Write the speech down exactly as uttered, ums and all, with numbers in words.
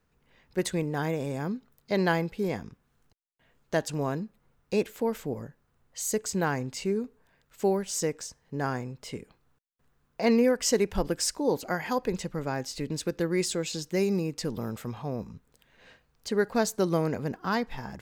between nine a.m. and nine p.m. That's one eight four four, six nine two, four six nine two. And New York City Public Schools are helping to provide students with the resources they need to learn from home. To request the loan of an iPad